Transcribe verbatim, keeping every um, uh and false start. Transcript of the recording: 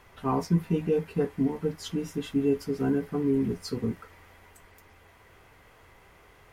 Draußenfeger kehrt Moritz schließlich wieder zu seiner Familie zurück.